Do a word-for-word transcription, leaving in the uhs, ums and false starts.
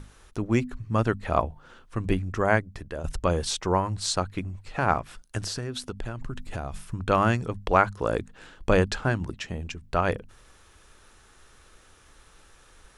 the weak mother cow from being dragged to death by a strong sucking calf, and saves the pampered calf from dying of blackleg by a timely change of diet.